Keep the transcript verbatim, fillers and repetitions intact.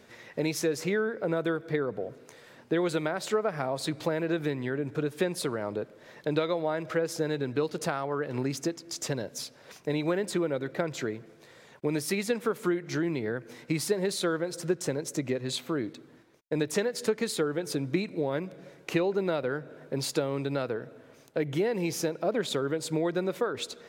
And he says, "Hear another parable. There was a master of a house who planted a vineyard and put a fence around it, and dug a winepress in it, and built a tower and leased it to tenants. And he went into another country. When the season for fruit drew near, he sent his servants to the tenants to get his fruit. And the tenants took his servants and beat one, killed another, and stoned another. Again he sent other servants more than the first,